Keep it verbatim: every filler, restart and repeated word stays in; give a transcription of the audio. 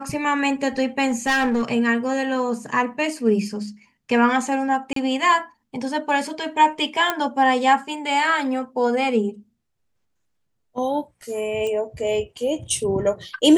próximamente estoy pensando en algo de los Alpes suizos, que van a hacer una actividad. Entonces, por eso estoy practicando para ya a fin de año poder ir. Ok, ok, qué chulo. Y